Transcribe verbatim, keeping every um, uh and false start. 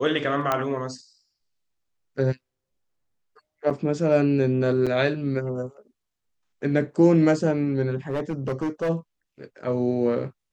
قول لي كمان معلومة مثلا. آه، أعرف مثلا إن العلم إن الكون مثلا من الحاجات الدقيقة، أو